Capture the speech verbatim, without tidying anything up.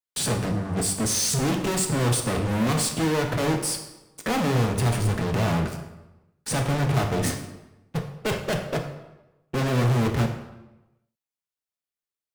something that's the sleekest, most like muscular coats. It's got me really tough as like a dog. Except for the puppies.